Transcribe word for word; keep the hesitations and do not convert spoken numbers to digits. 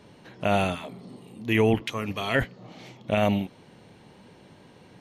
uh, the Old Town Bar. Um,